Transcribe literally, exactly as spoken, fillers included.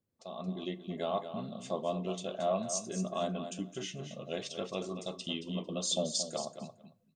angelegten Garten verwandelte Ernst in einen typischen, recht repräsentativen Renaissance-Garten.